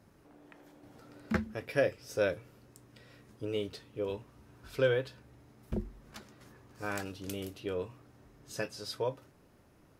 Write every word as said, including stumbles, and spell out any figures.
Okay, so you need your fluid and you need your sensor swab.